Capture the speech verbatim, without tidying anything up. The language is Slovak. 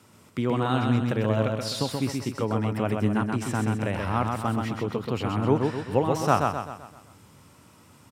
Špionážny thriller, sofistikovaný, kvalitne napísaný pre hard fanúšikov tohto žánru. Volá sa